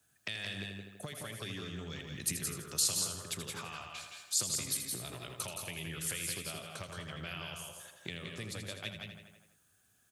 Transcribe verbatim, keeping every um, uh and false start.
And quite frankly, you're annoyed. It's either the summer, it's really hot, somebody's, I don't know, coughing in your face without covering their mouth, you know, things like that. I, I,